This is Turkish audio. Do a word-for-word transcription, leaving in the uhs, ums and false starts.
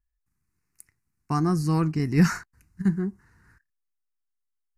Bana zor geliyor.